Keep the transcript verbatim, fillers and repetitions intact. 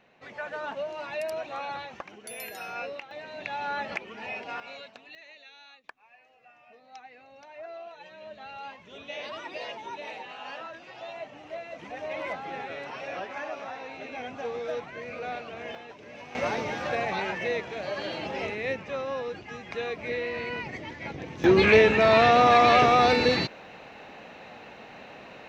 जोत जगे झूलेलाल।